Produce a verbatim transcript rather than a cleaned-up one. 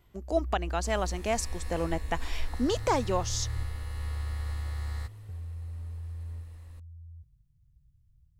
mun kumppanin kanssa sellaisen keskustelun, että mitä jos